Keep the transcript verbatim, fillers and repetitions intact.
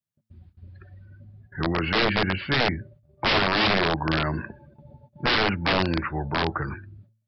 It was easy to see on the radiogram that his bones were broken.